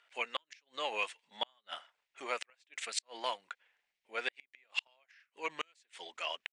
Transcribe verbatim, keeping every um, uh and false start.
For none shall know of Mana, who hath rested for so long, whether he be a harsh or merciful God.